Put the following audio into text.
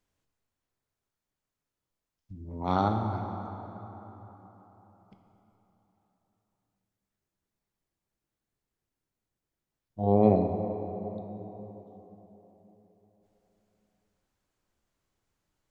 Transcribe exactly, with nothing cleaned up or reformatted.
아, 오,